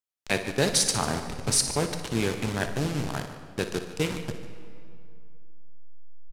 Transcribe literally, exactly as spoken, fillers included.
At that time it was quite clear in my own mind that the thing